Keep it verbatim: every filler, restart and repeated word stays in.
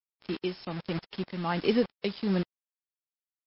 is something to keep in mind. Is it a human